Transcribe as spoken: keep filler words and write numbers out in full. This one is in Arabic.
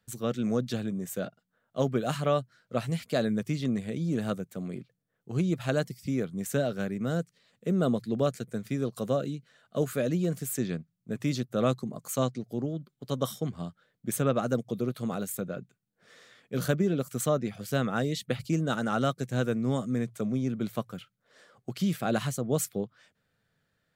الصغر الموجه للنساء، أو بالأحرى رح نحكي على النتيجة النهائية لهذا التمويل، وهي بحالات كثير نساء غارمات إما مطلوبات للتنفيذ القضائي أو فعلياً في السجن نتيجة تراكم أقساط القروض وتضخمها بسبب عدم قدرتهم على السداد. الخبير الاقتصادي حسام عايش بيحكي لنا عن علاقة هذا النوع من التمويل بالفقر، وكيف على حسب وصفه